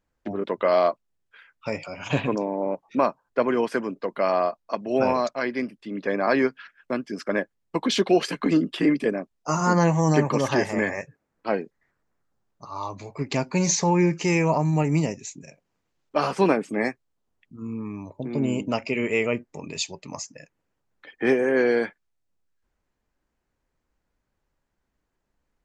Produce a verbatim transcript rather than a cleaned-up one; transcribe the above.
ブルとか、はいはいはい。その、まあ、ダブリューオーセブン とか、あボーンアイデンティティみたいな、ああいう、なんていうんですかね、特殊工作品系みたいな、ああ、なるほど、なるほど。結構好きはいですね。はいはい。はい。ああ、僕逆にそういう系はあんまり見ないですね。ああ、そうなんですね。うん、本当にうん。泣ける映画一本で絞ってますね。へえ。